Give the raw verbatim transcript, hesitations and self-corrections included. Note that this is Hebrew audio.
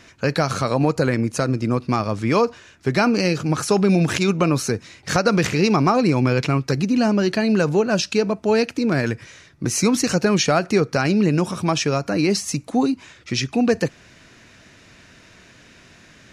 רקע החרמות עליהם מצד מדינות מערביות, וגם מחסור במומחיות בנושא. אחד הבכירים אמר לי, אומרת לנו, תגידי לאמריקנים לבוא להשקיע בפרויקטים האלה. בסיום שיחתנו שאלתי אותה, האם לנוכח מה שראתה יש סיכוי ששיקום בית